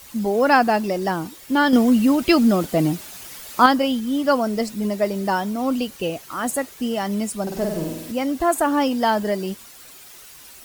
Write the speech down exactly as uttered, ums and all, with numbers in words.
Bore ಆದಾಗ್ಲೆಲ್ಲ ನಾನು YouTube ನೋಡ್ತೇನೆ. ಆದ್ರೆ ಈಗ ಒಂದಷ್ಟು ದಿನಗಳಿಂದ ನೋಡ್ಲಿಕ್ಕೆ ಆಸಕ್ತಿ ಅನ್ನಿಸ್ವಂಥದ್ದು ಎಂಥ ಸಹ ಇಲ್ಲ ಅದ್ರಲ್ಲಿ.